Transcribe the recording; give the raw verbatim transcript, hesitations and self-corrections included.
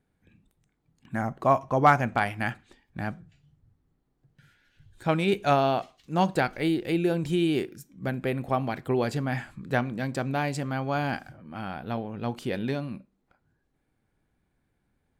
นะครับก็ก็ว่ากันไปนะนะครับคราวนี้เอ่อนอกจากไอ้ไอ้เรื่องที่มันเป็นความหวาดกลัวใช่ไหมจำยังจำได้ใช่ไหมว่าอ่าเราเราเขียนเรื่อง